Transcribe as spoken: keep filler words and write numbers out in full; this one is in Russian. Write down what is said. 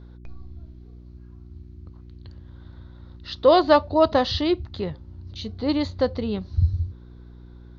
что за код ошибки четыреста три